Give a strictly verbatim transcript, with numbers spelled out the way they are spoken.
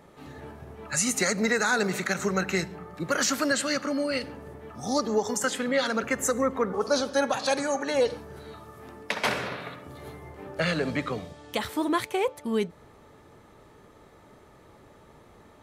عزيزتي عيد ميلاد عالمي في كارفور ماركات، برا شوف لنا شويه بروموات. غدوه خمسطاش بالمية على ماركات الصابون الكل وتنجم تربح شهريه وبليل. اهلا بكم. كارفور ماركات ود